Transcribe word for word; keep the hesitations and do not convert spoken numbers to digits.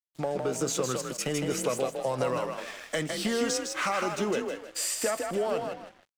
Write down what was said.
small business owners attaining this level on their own. And here's how to do it. Step one,